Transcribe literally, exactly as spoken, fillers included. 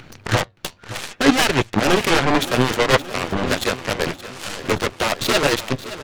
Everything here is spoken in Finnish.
Mä järjittiin, mä en ikinä muista niin kuin rostaa, kun mä sieltä kävelin. Ja tota, siellä istui